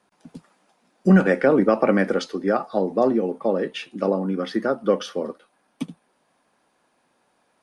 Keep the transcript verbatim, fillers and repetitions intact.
Una beca li va permetre estudiar al Balliol College de la Universitat d'Oxford.